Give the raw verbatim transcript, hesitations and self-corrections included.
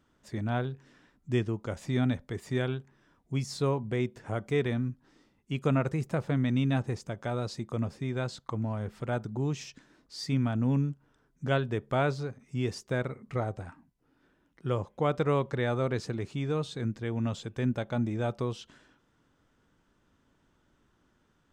Nacional de Educación Especial Wiso Beit HaKerem y con artistas femeninas destacadas y conocidas como Efrat Gush, Sima Nun, Gal de Paz y Esther Rada. Los cuatro creadores elegidos entre unos setenta candidatos